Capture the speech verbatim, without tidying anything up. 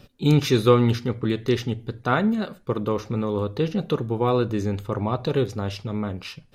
Інші зовнішньополітичні питання впродовж минулого тижня турбували дезінформаторів значно менше.